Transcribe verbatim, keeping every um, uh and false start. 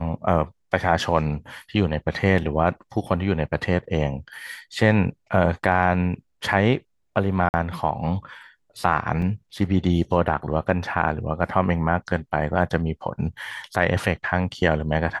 เอ่อประชาชนที่อยู่ในประเทศหรือว่าผู้คนที่อยู่ในประเทศเองเช่นเอ่อการใช้ปริมาณของสาร ซี บี ดี product หรือว่ากัญชาหรือว่ากระท่อมเองมากเกินไปก็อาจจะมีผล side effect ข้างเคียงหรือแม้กระทั่ง